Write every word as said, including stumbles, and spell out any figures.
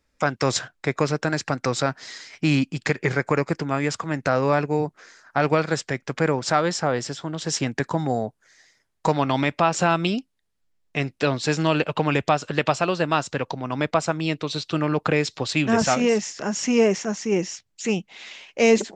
Espantosa, qué cosa tan espantosa. Y, y cre- y recuerdo que tú me habías comentado algo, algo al respecto, pero sabes, a veces uno se siente como, como no me pasa a mí, entonces no le, como le pasa, le pasa a los demás, pero como no me pasa a mí, entonces tú no lo crees posible, Así ¿sabes? es, así es, así es. Sí, es